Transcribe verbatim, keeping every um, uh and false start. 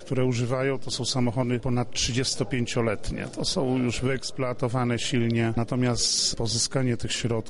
które używają, to są samochody ponad trzydziestopięcioletnie. To są już wyeksploatowane silnie, natomiast pozyskanie tych środków